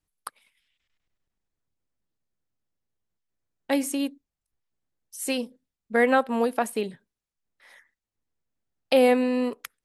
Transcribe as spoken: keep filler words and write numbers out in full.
Ay, sí, sí, burnout muy fácil. Em,